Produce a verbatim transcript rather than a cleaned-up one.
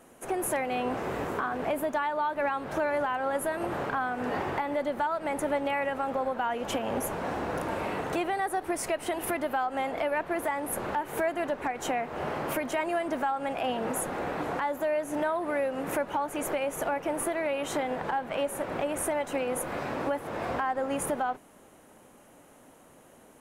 Concerning um, is the dialogue around plurilateralism um, and the development of a narrative on global value chains. Given as a prescription for development, it represents a further departure for genuine development aims, as there is no room for policy space or consideration of as asymmetries with uh, the least developed.